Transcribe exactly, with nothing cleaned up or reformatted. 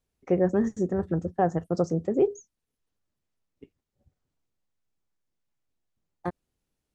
¿Qué gas necesitan las plantas para hacer fotosíntesis?